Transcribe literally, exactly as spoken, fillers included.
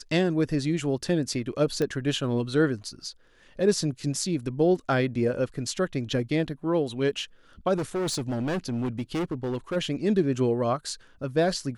and with his usual tendency to upset traditional observances, Edison conceived the bold idea of constructing gigantic rolls which, by the force of momentum, would be capable of crushing individual rocks of vastly